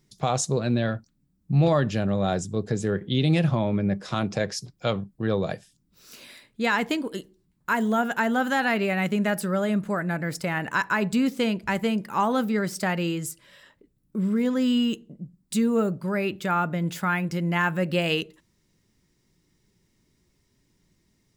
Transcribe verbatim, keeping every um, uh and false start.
possible, and they're more generalizable because they're eating at home in the context of real life. Yeah, I think I love I love that idea, and I think that's really important to understand. I, I do think I think all of your studies really do a great job in trying to navigate